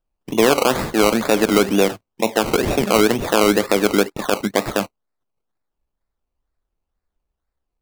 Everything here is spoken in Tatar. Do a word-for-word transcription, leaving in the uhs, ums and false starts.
Булар аш суарын хәзерләделәр. Апасы өчен аерым сарайда хәзерләтте хатын патша.